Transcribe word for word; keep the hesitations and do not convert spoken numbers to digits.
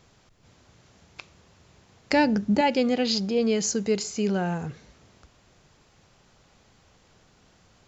когда день рождения суперсила